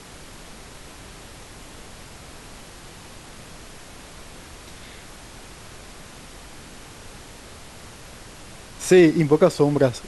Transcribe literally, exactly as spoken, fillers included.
Sí, invoca sombras.